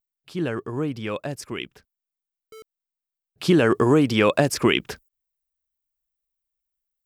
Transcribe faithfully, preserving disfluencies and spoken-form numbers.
Killer Radio AdScript. Killer Radio AdScript.